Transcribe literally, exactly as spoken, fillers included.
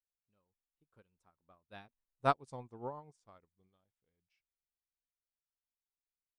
No, he couldn't talk about that. That was on the wrong side of the knife edge.